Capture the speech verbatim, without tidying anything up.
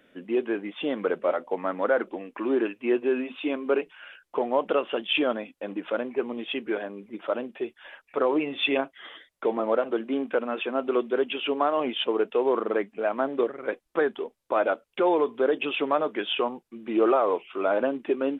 el diez de diciembre, para conmemorar, concluir el diez de diciembre con otras acciones en diferentes municipios, en diferentes provincias, conmemorando el Día Internacional de los Derechos Humanos y sobre todo reclamando respeto para todos los derechos humanos que son violados flagrantemente